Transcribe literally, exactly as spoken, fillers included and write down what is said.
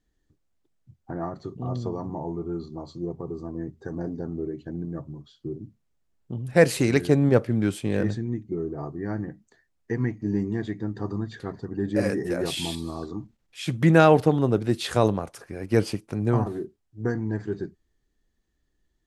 Hani artık arsadan mı Hmm. alırız, nasıl yaparız, hani temelden böyle kendim yapmak istiyorum. Hı hı. Her şeyiyle Ee, kendim yapayım diyorsun yani. Kesinlikle öyle abi. Yani emekliliğin gerçekten tadını çıkartabileceğim bir Evet ev ya. yapmam ş- lazım. Şu bina ortamından da bir de çıkalım artık ya. Gerçekten değil mi? Abi ben nefret